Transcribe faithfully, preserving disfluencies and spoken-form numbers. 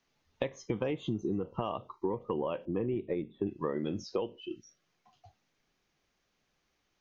Excavations in the park brought to light many ancient Roman sculptures.